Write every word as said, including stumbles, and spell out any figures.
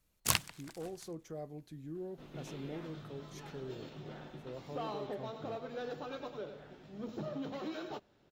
He also traveled to Europe as a motor coach courier for a holiday company.